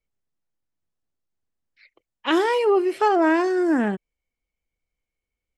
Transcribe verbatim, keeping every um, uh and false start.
Ah, eu ouvi falar.